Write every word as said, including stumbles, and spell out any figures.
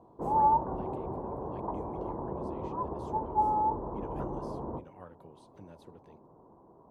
from like a quote, like new media organization that is sort of, you know, endless, you know, articles and that sort of thing.